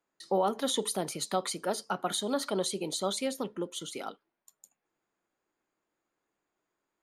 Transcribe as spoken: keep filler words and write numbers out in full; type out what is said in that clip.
o altres substàncies tòxiques a persones que no siguin sòcies del club social.